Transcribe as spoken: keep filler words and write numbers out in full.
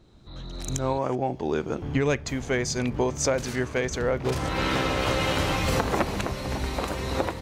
No, I won't believe it. You're like Two-Face and both sides of your face are ugly.